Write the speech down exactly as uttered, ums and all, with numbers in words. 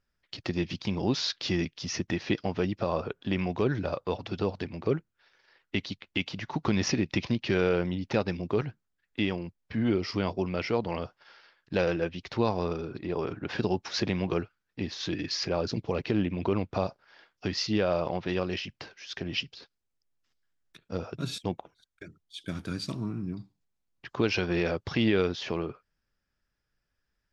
qui étaient des Vikings russes qui, qui s'étaient fait envahir par les Mongols, la horde d'or des Mongols, et qui, et qui du coup connaissaient les techniques euh, militaires des Mongols et ont pu euh, jouer un rôle majeur dans la, la, la victoire euh, et euh, le fait de repousser les Mongols. Et c'est c'est la raison pour laquelle les Mongols n'ont pas réussi à envahir l'Égypte, jusqu'à l'Égypte. Euh, Ah, c'est donc, super, super intéressant, hein, dis donc. du coup, j'avais appris euh, sur le,